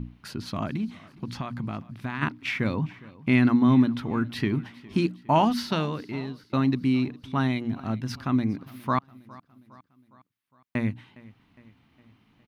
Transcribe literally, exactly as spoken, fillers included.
Society. We'll talk about that show in a moment or two. He also is going to be playing uh, this coming Friday